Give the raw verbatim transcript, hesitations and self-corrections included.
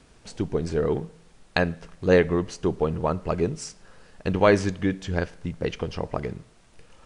two point zero and Layer Groups two point one plugins, and why is it good to have the Page Control plugin.